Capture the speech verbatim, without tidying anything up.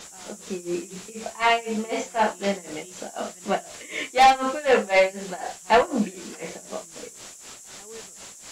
Okay, if I mess up, then I mess up. But yeah, I'm gonna embarrassed, but I won't beat myself up for it.